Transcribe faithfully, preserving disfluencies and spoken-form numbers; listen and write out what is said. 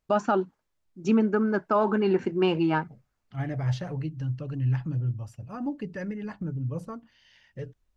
بصل. دي من ضمن الطواجن اللي في دماغي يعني. انا بعشقه جدا طاجن اللحمه بالبصل. اه ممكن تعملي لحمه بالبصل.